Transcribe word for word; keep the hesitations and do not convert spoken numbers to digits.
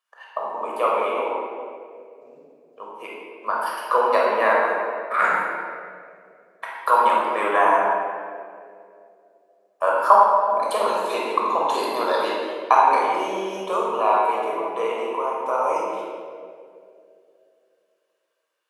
Ông cũng bị cho nghỉ luôn. Đúng thiệt. Mà công nhận nha, công nhận điều là uh, không, chắc là thiệt thì cũng không thiệt, nhưng tại vì anh nghĩ trước là về cái vấn đề liên quan tới